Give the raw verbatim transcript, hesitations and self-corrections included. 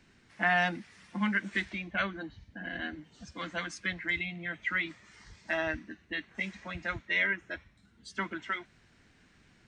Um, one hundred fifteen thousand. Um, I suppose that was spent really in year three. Uh, the, the thing to point out there is that struggle through.